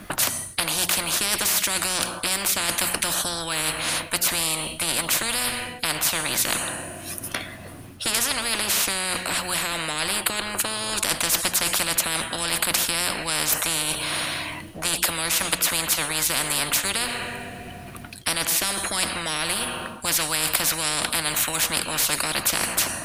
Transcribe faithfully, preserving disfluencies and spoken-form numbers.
and he can hear the struggle inside the, the hallway between the intruder and Teresa. He isn't really sure how Marley got involved at this particular time. All he could hear was the the commotion between Teresa and the intruder. And at some point, Marley was awake as well, and unfortunately also got attacked.